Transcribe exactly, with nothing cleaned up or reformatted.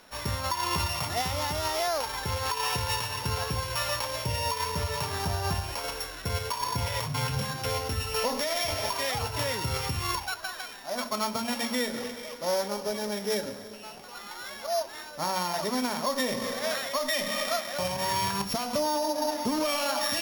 Ayo, ayo, ayo, ayo. Oke, oke, oke. Ayo penontonnya minggir, penontonnya minggir. Ah, gimana? Oke, oke. Satu, dua,